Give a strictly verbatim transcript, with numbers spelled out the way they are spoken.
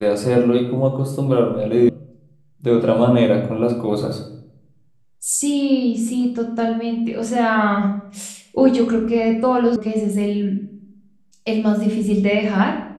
hacerlo y como acostumbrarme al idioma de otra manera con las cosas. Sí, sí, totalmente. O sea, uy, yo creo que de todos los que ese es el, el más difícil de dejar.